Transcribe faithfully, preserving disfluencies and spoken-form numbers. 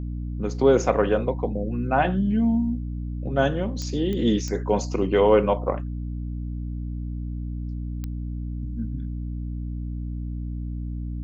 Lo estuve desarrollando como un año, un año, sí, y se construyó en otro año. Ujú.